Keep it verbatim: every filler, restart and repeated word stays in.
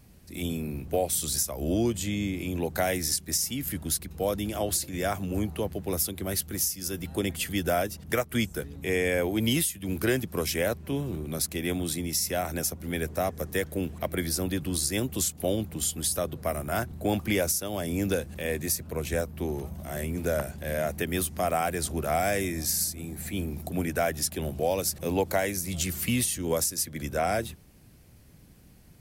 em postos de saúde, em locais específicos que podem auxiliar muito a população que mais precisa de conectividade gratuita. É o início de um grande projeto, nós queremos iniciar nessa primeira etapa até com a previsão de duzentos pontos no estado do Paraná, com ampliação ainda é, desse projeto ainda é, até mesmo para áreas rurais, enfim, comunidades quilombolas, locais de difícil acessibilidade.